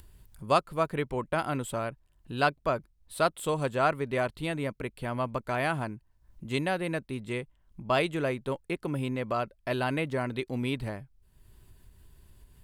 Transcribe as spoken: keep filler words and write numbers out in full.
ਵੱਖ ਵੱਖ ਰਿਪੋਰਟਾਂ ਅਨੁਸਾਰ ਲਗਭਗ ਸੱਤ ਸੌ ਹਜ਼ਾਰ ਵਿਦਿਆਰਥੀਆਂ ਦੀਆਂ ਪ੍ਰੀਖਿਆਵਾਂ ਬਕਾਇਆ ਹਨ, ਜਿਨ੍ਹਾਂ ਦੇ ਨਤੀਜੇ ਬਾਈ ਜੁਲਾਈ ਤੋਂ ਇੱਕ ਮਹੀਨੇ ਬਾਅਦ ਐਲਾਨੇ ਜਾਣ ਦੀ ਉਮੀਦ ਹੈ।